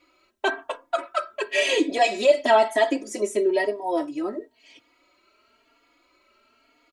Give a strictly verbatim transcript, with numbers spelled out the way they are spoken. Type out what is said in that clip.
Yo ayer estaba chata y puse mi celular en modo avión.